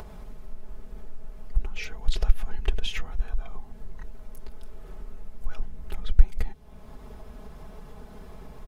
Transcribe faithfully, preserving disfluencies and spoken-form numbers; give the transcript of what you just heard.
I'm not sure what's left for him to destroy there, though. Well, that was pink.